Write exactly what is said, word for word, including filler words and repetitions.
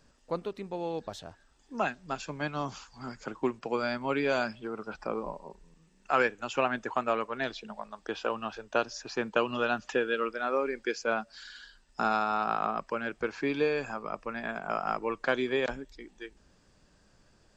¿Cuánto tiempo pasa? Bueno, más o menos, calculo un poco de memoria, yo creo que ha estado... A ver, no solamente cuando hablo con él, sino cuando empieza uno a sentarse, se sienta uno delante del ordenador y empieza a poner perfiles, a, a poner, a, a volcar ideas de, de